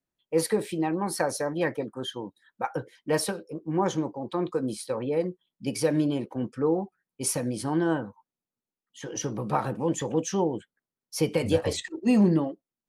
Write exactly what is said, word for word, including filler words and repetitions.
Est-ce que finalement ça a servi à quelque chose? Bah, heu, la seule moi je me contente comme historienne d'examiner le complot et sa mise en œuvre. Je je peux pas répondre sur autre chose. C'est-à-dire, D'accord. est-ce que oui ou non